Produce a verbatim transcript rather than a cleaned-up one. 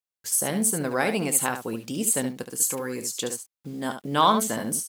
sense and the writing is halfway decent, but the story is just no- nonsense.